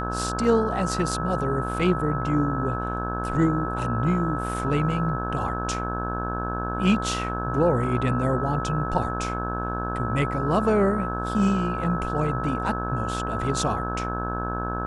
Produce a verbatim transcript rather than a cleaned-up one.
still as his mother favored you, threw a new flaming dart. Each gloried in their wanton part. To make a lover, he employed the utmost of his art.